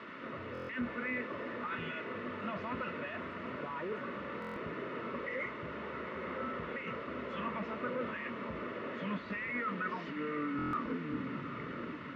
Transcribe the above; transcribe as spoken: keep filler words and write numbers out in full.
Sempre al... no, sono per tre. Vai. E... sì, sono passato col tempo. Sono serio, non devo...